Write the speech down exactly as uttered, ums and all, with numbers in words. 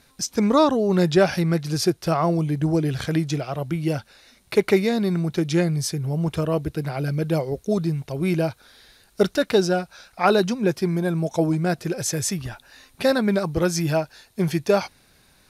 استمرار نجاح مجلس التعاون لدول الخليج العربية ككيان متجانس ومترابط على مدى عقود طويلة ارتكز على جملة من المقومات الأساسية، كان من أبرزها انفتاح